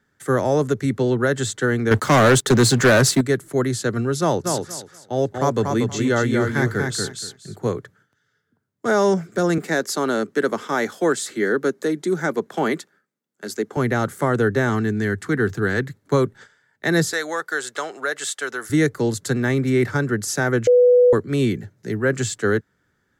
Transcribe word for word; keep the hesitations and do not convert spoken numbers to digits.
For all of the people registering their cars to this address, you get forty-seven results, all probably G R U hackers, end quote. Well, Bellingcat's on a bit of a high horse here, but they do have a point. As they point out farther down in their Twitter thread, quote, N S A workers don't register their vehicles to ninety-eight hundred Savage Fort Meade. They register it